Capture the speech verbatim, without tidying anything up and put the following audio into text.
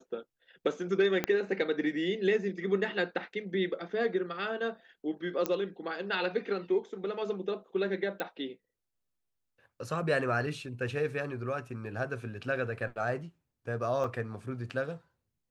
اسطى، بس أنتم دايمًا كده يا اسطى كمدريديين لازم تجيبوا إن إحنا التحكيم بيبقى فاجر معانا وبيبقى ظالمكم، مع إن على فكرة أنتم أقسم بالله معظم بطولاتكم كلها كانت جاية بتحكيم. صاحبي يعني معلش، انت شايف يعني دلوقتي ان الهدف اللي اتلغى ده كان عادي؟ ده يبقى اه كان المفروض يتلغى.